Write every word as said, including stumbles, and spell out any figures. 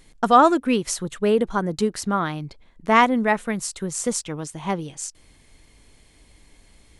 Of all the griefs which weighed upon the Duke's mind, that in reference to his sister was the heaviest.